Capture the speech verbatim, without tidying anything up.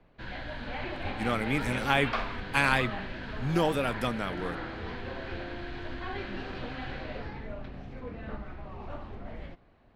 You know what I mean? And I, and I know that I've done that work.